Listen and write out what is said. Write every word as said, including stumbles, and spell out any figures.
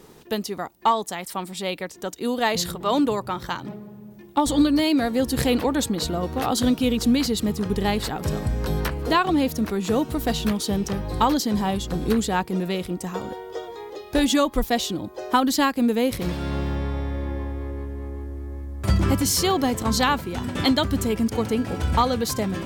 bent u er altijd van verzekerd dat uw reis gewoon door kan gaan. Als ondernemer wilt u geen orders mislopen als er een keer iets mis is met uw bedrijfsauto. Daarom heeft een Peugeot Professional Center alles in huis om uw zaak in beweging te houden. Peugeot Professional. Hou de zaak in beweging. Het is sale bij Transavia en dat betekent korting op alle bestemmingen.